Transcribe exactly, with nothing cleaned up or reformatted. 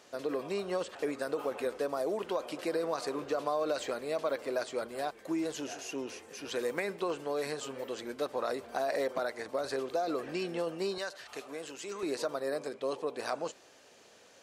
los niños, evitando cualquier tema de hurto. Aquí queremos hacer un llamado a la ciudadanía para que la ciudadanía cuiden sus, sus, sus elementos, no dejen sus motocicletas por ahí eh, para que puedan ser hurtadas. Los niños, niñas, que cuiden sus hijos y de esa manera entre todos protejamos